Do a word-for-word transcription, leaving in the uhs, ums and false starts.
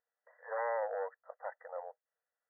Ja, och attackerna mot